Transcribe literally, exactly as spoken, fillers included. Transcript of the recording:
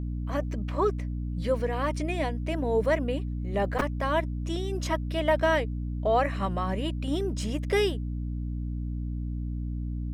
अद्भुत! युवराज ने अंतिम ओवर में लगातार तीन छक्के लगाए और हमारी टीम जीत गई।